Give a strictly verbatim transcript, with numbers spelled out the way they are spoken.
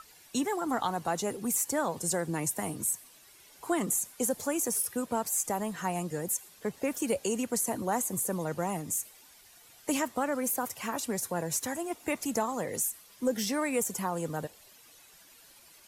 Even when we're on a budget, we still deserve nice things. Quince is a place to scoop up stunning high-end goods for fifty to eighty percent less than similar brands. They have buttery soft cashmere sweaters starting at fifty dollars, luxurious Italian leather